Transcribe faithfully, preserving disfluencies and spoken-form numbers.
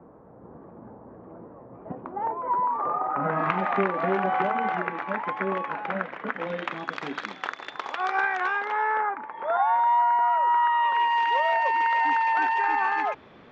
High school David Brothers will take the field for Class triple A competition. All right, Hiram!